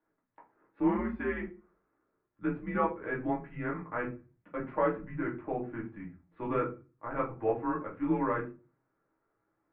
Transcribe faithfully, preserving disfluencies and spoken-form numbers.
So when we say let's meet up at one p m, I I try to be there twelve fifty so that I have a buffer. I feel alright.